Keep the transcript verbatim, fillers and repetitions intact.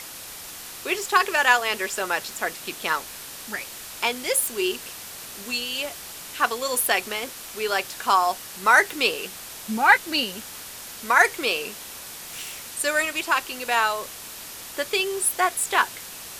We just talked about Outlander so much, it's hard to keep count. Right. And this week, we have a little segment we like to call Mark Me. Mark Me. Mark Me. So we're going to be talking about the things that stuck.